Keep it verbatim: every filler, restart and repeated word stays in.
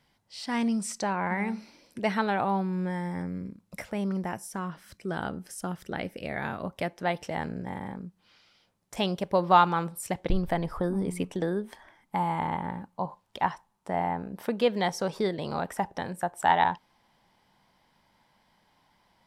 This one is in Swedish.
Shining Star. Mm. Det handlar om um, claiming that soft love, soft life era. Och att verkligen um, tänka på vad man släpper in för energi mm. i sitt liv. Uh, och att um, forgiveness och healing och acceptance. Att så här,